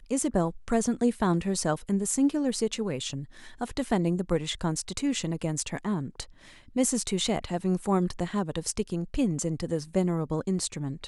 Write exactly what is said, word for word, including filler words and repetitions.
Isabel presently found herself in the singular situation of defending the British Constitution against her aunt, Missus Touchett having formed the habit of sticking pins into this venerable instrument.